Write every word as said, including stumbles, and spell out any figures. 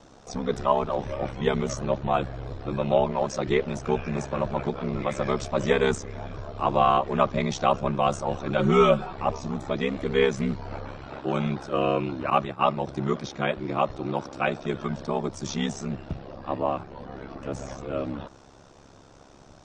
zugetraut. Auch, auch wir müssen nochmal, wenn wir morgen aufs Ergebnis gucken, müssen wir nochmal gucken, was da wirklich passiert ist. Aber unabhängig davon war es auch in der Höhe absolut verdient gewesen. Und ähm, ja, wir haben auch die Möglichkeiten gehabt, um noch drei, vier, fünf Tore zu schießen. Aber das... Ähm